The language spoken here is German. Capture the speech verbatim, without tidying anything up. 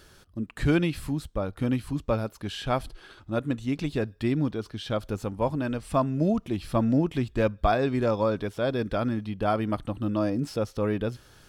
Und König Fußball, König Fußball hat es geschafft und hat mit jeglicher Demut es geschafft, dass am Wochenende vermutlich, vermutlich der Ball wieder rollt. Es sei denn, Daniel Didavi macht noch eine neue Insta-Story. Das